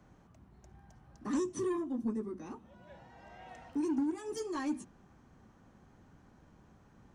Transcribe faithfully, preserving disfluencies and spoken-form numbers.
나이트를 한번 보내볼까요? 여긴 노량진 나이트.